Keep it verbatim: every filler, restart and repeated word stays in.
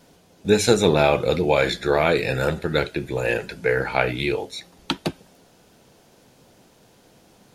This has allowed otherwise dry and unproductive land to bear high yields.